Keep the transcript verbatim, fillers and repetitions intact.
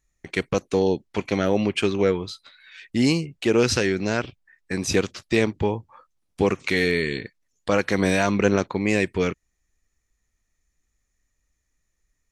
que quepa todo, porque me hago muchos huevos. Y quiero desayunar en cierto tiempo porque para que me dé hambre en la comida y poder